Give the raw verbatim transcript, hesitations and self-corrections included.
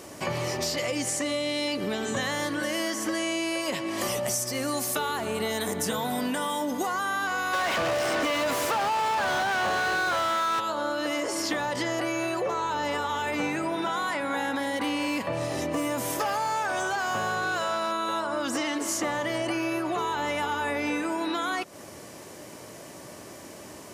Chasing relentlessly, I still fight and I don't know why. If all is tragedy, why are you my remedy? If our love's insanity, why are you my